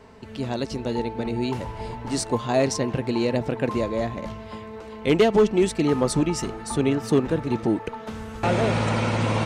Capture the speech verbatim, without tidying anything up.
की हालत चिंताजनक बनी हुई है, जिसको हायर सेंटर के लिए रेफर कर दिया गया है। इंडिया पोस्ट न्यूज़ के लिए मसूरी से सुनील सोनकर की रिपोर्ट।